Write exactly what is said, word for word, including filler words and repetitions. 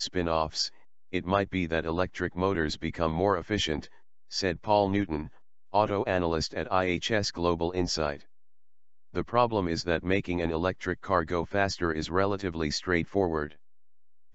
spin-offs, it might be that electric motors become more efficient, said Paul Newton, auto analyst at I H S Global Insight. The problem is that making an electric car go faster is relatively straightforward.